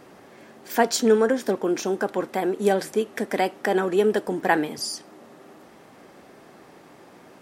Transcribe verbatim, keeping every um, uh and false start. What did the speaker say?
Faig números del consum que portem i els dic que crec que n'hauríem de comprar més.